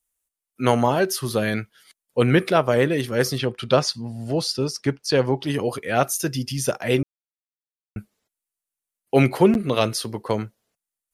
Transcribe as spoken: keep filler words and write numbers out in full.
normal zu sein. Und mittlerweile, ich weiß nicht, ob du das wusstest, gibt es ja wirklich auch Ärzte, die diese ein, um Kunden ranzubekommen.